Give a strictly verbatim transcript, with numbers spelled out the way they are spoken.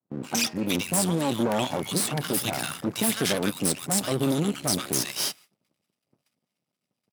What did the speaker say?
wie den Sauvignon Blanc aus Südafrika, die Flasche bei uns nur zwei Euro neunundzwanzig.